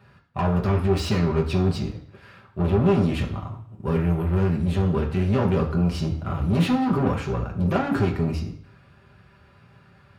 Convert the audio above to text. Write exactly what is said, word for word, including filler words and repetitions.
啊，我当时就陷入了纠结，我就问医生啊，我我说医生，我这要不要更新啊？医生就跟我说了，你当然可以更新。